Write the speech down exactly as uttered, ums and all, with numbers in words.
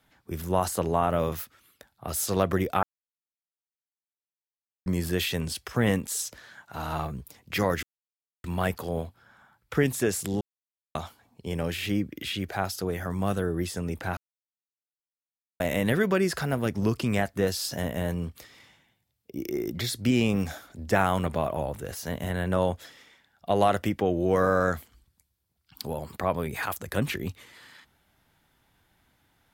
We've lost a lot of uh, celebrity musicians, Prince, um, George Michael, Princess Leia, you know, she she passed away. Her mother recently passed away. And everybody's kind of like looking at this and, and just being down about all this. And, and I know a lot of people were, well, probably half the country,